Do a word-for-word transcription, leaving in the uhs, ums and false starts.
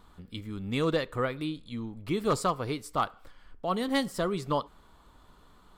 If you nail that correctly, you give yourself a head start. But on the other hand, salary is not